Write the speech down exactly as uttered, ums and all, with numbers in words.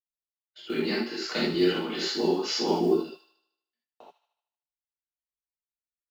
Студенты скандировали слово «свобода».